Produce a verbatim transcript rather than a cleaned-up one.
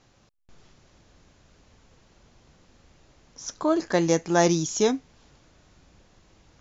сколько лет ларисе